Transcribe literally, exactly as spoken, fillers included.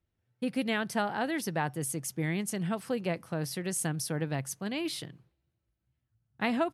He could now tell others about this experience and hopefully get closer to some sort of explanation. I hope